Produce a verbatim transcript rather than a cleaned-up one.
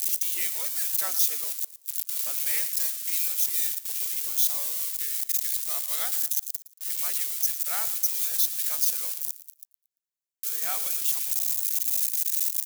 Y llegó y me canceló totalmente. Vino el, como dijo, el sábado que, que tocaba pagar. Es más, llegó temprano, todo eso, y me canceló. Yo dije, ah, bueno, chamo,